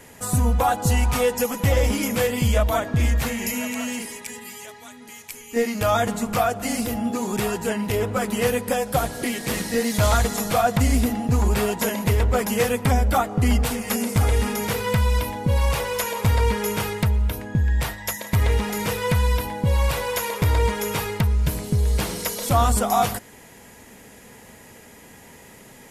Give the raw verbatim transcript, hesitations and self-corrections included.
सुबाची के जब दे ही मेरी अपाटी थी, तेरी नाड़ झुका दी हिंदूर झंडे बगैर कह काटी थी, तेरी नाड़ झुका दी हिंदूर झंडे बगैर कह काटी थी। सांस आख